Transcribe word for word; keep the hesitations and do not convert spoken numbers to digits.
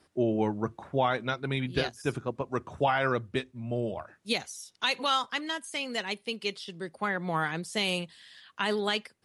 or require, not that maybe that's yes. difficult, but require a bit more. Yes. I Well, I'm not saying that I think it should require more. I'm saying I like